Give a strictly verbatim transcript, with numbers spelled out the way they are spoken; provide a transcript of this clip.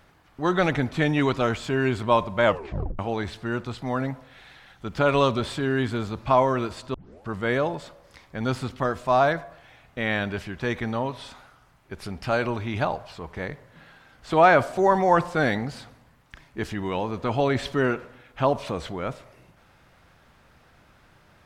We're going to continue with our series about the baptism of the Holy Spirit this morning. The title of the series is The Power That Still Prevails, and this is part five, and if you're taking notes, it's entitled He Helps, okay? So I have four more things, if you will, that the Holy Spirit helps us with.